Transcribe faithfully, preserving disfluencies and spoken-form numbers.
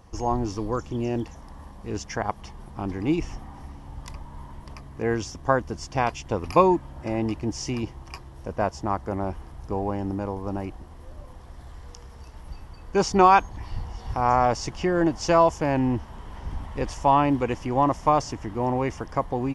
as long as the working end is trapped underneath. There's the part that's attached to the boat, and you can see that that's not going to go away in the middle of the night. This knot, uh, secure in itself, and it's fine, but if you want to fuss, if you're going away for a couple of weeks,